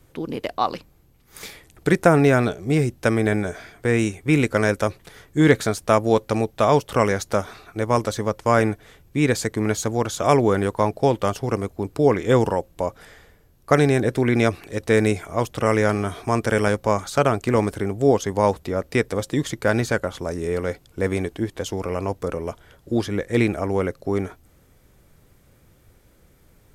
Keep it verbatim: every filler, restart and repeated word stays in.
asettuu niiden ali. Britannian miehittäminen vei villikaneilta yhdeksänsataa vuotta, mutta Australiasta ne valtasivat vain viidessäkymmenessä vuodessa alueen, joka on kooltaan suurempi kuin puoli Eurooppaa. Kaninien etulinja eteni Australian mantereella jopa sadan kilometrin vuosivauhtia. Tiettävästi yksikään nisäkäslaji ei ole levinnyt yhtä suurella nopeudella uusille elinalueille kuin